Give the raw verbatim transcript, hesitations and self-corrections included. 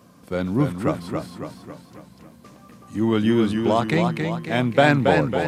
Van roof trusses. You will use blocking and band board.